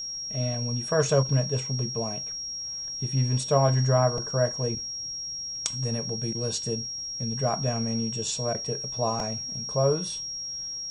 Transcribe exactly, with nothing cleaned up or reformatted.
and when you first open it, this will be blank. If you've installed your driver correctly, then it will be listed in the drop down menu. Just select it, apply, and close.